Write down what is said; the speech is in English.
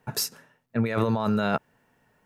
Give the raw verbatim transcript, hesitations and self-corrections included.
apps, and we have them on the